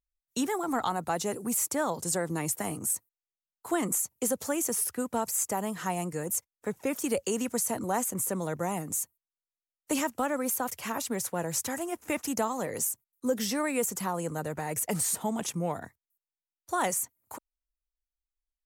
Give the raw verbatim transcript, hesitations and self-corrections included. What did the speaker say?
Even when we're on a budget, we still deserve nice things. Quince is a place to scoop up stunning high-end goods for fifty to eighty percent less than similar brands. They have buttery soft cashmere sweaters starting at fifty dollars, luxurious Italian leather bags, and so much more. Plus,